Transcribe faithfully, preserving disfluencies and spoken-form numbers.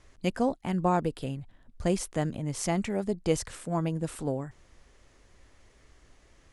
Nickel and Barbicane placed them in the center of the disc forming the floor.